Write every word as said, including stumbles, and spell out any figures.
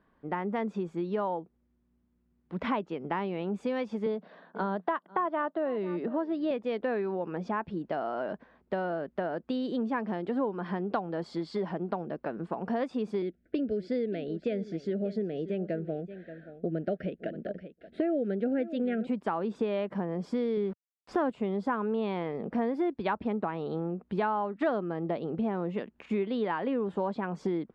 简单，但其实又不太简单。原因是因为其实呃大大家对于或是业界对于我们虾皮的的的第一印象，可能就是我们很懂得时事，很懂得跟风。可是其实并不是每一件时事或是每一件跟风，我们都可以跟的。所以我们就会尽量去找一些可能是社群上面可能是比较偏短影音、比较热门的影片。我举举例啦，例如说像是